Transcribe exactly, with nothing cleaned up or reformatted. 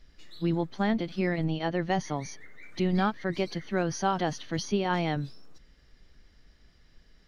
We will plant it here in the other vessels. Do not forget to throw sawdust for C I M.